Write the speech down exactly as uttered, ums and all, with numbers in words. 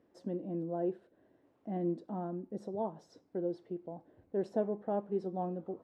in life, and um, it's a loss for those people. There are several properties along the